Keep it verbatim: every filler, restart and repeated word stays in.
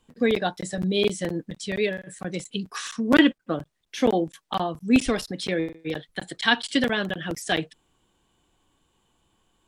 where you got this amazing material for this incredible trove of resource material that's attached to the Randon House site.